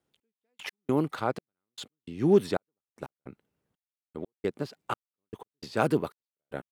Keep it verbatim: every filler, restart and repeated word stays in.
میون کھاتہٕ بناونس منٛز یوٗت زیادٕ وقت لاگان، مےٚ ووت ییٚتنس اکھ گٲنٹہٕ کھۄتہٕ زیادٕ وقت کران۔